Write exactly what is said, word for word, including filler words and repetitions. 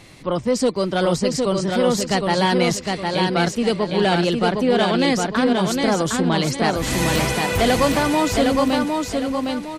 Proceso contra los exconsejeros catalanes, catalanes, el Partido Popular y el Partido Aragonés han mostrado su malestar. Te lo contamos, te lo comentamos, te lo comentamos.